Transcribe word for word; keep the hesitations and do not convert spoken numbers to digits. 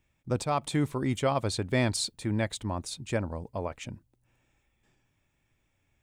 The top two for each office advance to next month's general election.